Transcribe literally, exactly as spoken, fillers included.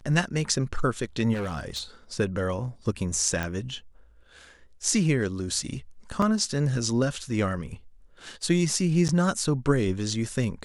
And that makes him perfect in your eyes, said Beryl, looking savage. See here, Lucy, Coniston has left the army, so you see he's not so brave as you think.